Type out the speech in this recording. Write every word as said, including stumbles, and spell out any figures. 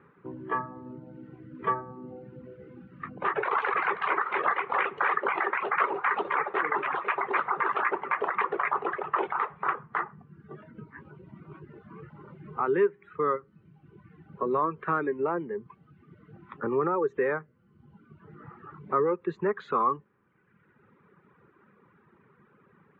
I lived for a long time in London, and when I was there, I wrote this next song